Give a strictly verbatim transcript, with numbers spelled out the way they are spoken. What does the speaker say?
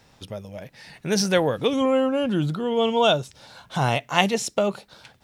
by the way. And this is their work. Look at Erin Andrews, the girl on M L S. Hi, I just spoke